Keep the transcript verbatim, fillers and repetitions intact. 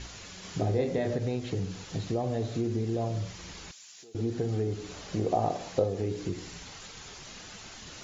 By that definition, as long as you belong to a different race, you are a racist.